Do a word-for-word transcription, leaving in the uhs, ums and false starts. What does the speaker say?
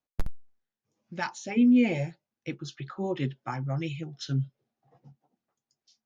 That same year, it was recorded by Ronnie Hilton.